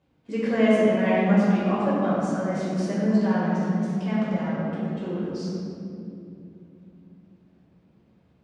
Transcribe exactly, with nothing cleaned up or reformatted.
He declares that the marriage must be off at once unless you'll send those diamonds to Mister Camperdown or to the jewellers.